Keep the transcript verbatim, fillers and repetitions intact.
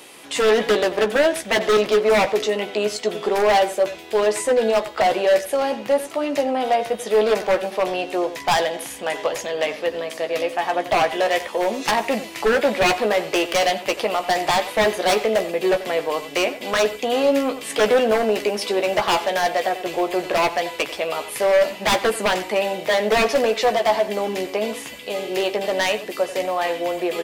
actual deliverables, but they'll give you opportunities to grow as a person in your career. So at this point in my life, it's really important for me to balance my personal life with my career life. I have a toddler at home. I have to go to drop him at daycare and pick him up, and that falls right in the middle of my work day. My team schedule no meetings during the half an hour that I have to go to drop and pick him up. So that is one thing. Then they also make sure that I have no meetings in late in the night, because they know I won't be able to